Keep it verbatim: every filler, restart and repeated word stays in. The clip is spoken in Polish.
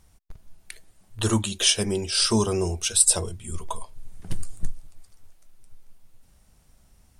Drugi krzemień szurnął przez całe biurko.